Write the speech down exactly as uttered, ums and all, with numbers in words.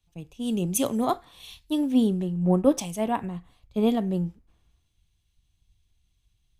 phải thi nếm rượu nữa. Nhưng vì mình muốn đốt cháy giai đoạn này, thế nên là mình